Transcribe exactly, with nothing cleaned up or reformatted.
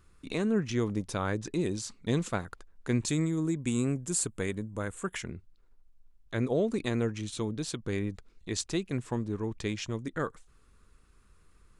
The energy of the tides is, in fact, continually being dissipated by friction, and all the energy so dissipated is taken from the rotation of the Earth.